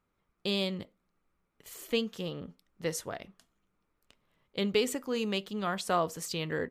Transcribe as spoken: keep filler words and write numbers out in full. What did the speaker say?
in thinking this way, in basically making ourselves a standard